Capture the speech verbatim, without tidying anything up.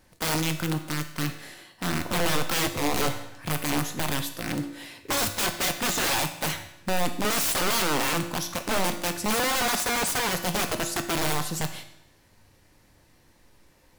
Tai meidän kannattaa, että ollaan kaupungin rakennusvirastoon yhteyttä ja kysyä, että missä mennään, koska ymmärtääkseni on olemassa myös sellaista helpotussopimuksia,